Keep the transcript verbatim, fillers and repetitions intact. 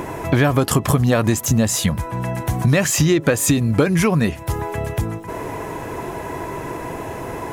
vers votre première destination. Merci et passez une bonne journée.